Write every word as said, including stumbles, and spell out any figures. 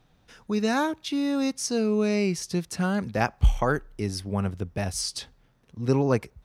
Without you, it's a waste of time. That part is one of the best little like